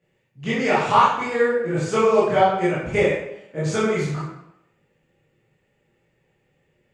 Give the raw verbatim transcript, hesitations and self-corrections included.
Give me a hot beer in a solo cup in a pit, and some of these